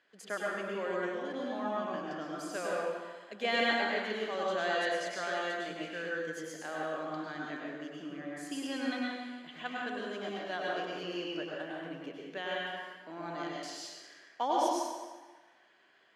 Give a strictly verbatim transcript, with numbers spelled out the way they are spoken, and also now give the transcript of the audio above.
start moving forward with a little more momentum. So again, I really apologize. I strive to make sure this is out on time every week when we're in season. I haven't been living up to that lately, but I'm going to get back on it. Also,